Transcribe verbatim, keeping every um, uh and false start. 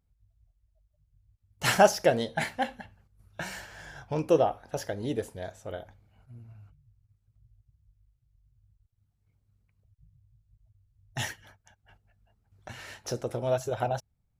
確かに。本当だ。確かにいいですね、それ。ちょっと友達と話